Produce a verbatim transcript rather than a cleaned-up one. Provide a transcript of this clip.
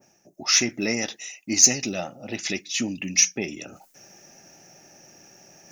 Uschè bler es eir la reflecziun d'ün spejel.